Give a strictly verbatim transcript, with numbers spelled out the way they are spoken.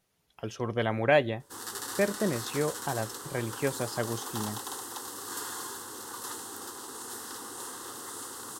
Al sur de la muralla, perteneció a las religiosas agustinas.